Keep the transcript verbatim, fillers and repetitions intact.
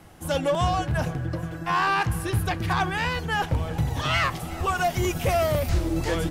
Salon. Axe, Sister Karen. Axe, what a E K.